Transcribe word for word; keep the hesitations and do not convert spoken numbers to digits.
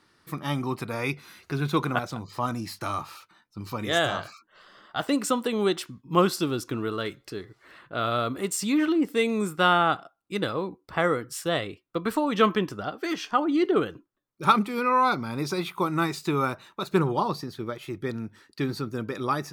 different angle today because we're talking about some funny stuff. Some funny yeah. stuff. I think something which most of us can relate to. Um, it's usually things that, you know, parents say. But before we jump into that, Vish, how are you doing? I'm doing all right, man. It's actually quite nice to... Uh, well, it's been a while since we've actually been doing something a bit lighter